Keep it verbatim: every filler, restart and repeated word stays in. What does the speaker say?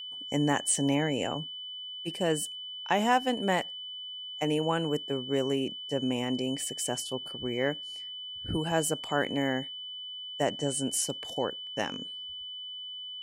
in that scenario, because I haven't met anyone with a really demanding, successful career who has a partner that doesn't support them.